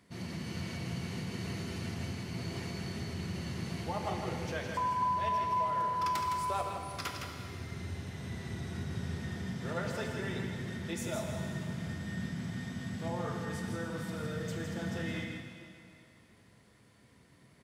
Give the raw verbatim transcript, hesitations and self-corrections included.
Warp output check. Engine fire. Stop. Reverse take three. Decel. Forward. This is where was the X-ray ten T.